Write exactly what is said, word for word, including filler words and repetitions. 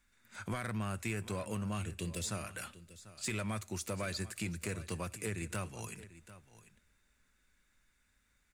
Varmaa tietoa on mahdotonta saada, sillä matkustavaisetkin kertovat eri tavoin.